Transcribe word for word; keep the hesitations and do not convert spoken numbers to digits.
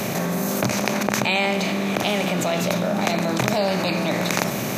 And Anakin's lightsaber. I am a really big nerd.